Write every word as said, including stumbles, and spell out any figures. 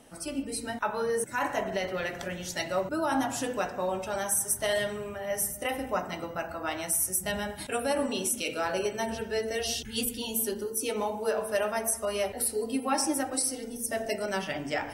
Chcielibyśmy, aby karta biletu elektronicznego była na przykład połączona z systemem strefy płatnego parkowania, z systemem roweru miejskiego, ale jednak, żeby też miejskie instytucje mogły oferować swoje usługi właśnie za pośrednictwem tego narzędzia.